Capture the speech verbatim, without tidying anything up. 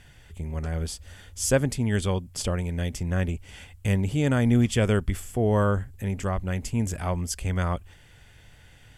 When I was seventeen years old, starting in nineteen ninety, and he and I knew each other before any Drop nineteens albums came out.